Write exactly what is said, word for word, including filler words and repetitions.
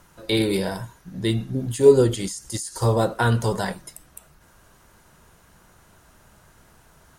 area, the geologists discovered anthodite.